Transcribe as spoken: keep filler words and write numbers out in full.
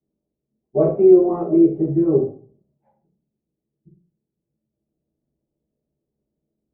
What do you want me to do?